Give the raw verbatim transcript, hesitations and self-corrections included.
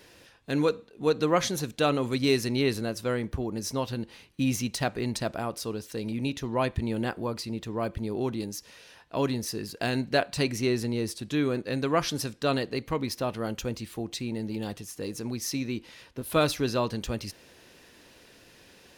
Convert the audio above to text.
And what, what the Russians have done over years and years, and that's very important, it's not an easy tap in, tap out sort of thing. You need to ripen your networks, you need to ripen your audience, audiences, and that takes years and years to do. And, and the Russians have done it. They probably start around twenty fourteen in the United States, and we see the, the first result in twenty